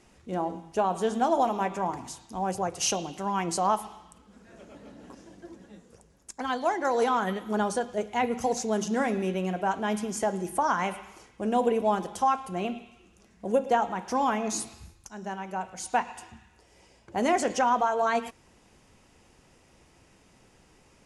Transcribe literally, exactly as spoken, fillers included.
you know, jobs. There's another one of my drawings. I always like to show my drawings off. And I learned early on when I was at the agricultural engineering meeting in about nineteen seventy-five, when nobody wanted to talk to me, I whipped out my drawings, and then I got respect. And there's a job I like.